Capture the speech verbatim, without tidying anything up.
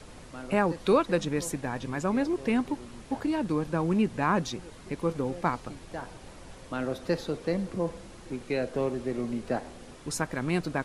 É autor da diversidade, mas, ao mesmo tempo, o criador da unidade, recordou o Papa. O sacramento da